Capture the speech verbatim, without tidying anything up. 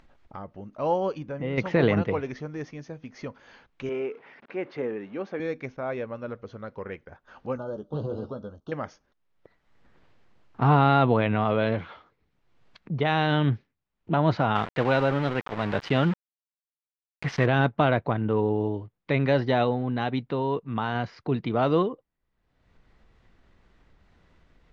Apun- Oh, y también son como una Excelente. colección de ciencia ficción. Qué, qué chévere. Yo sabía de que estaba llamando a la persona correcta. Bueno, a ver, cuéntame, cuéntame. ¿Qué más? Ah, bueno, a ver. Ya vamos a, te voy a dar una recomendación que será para cuando tengas ya un hábito más cultivado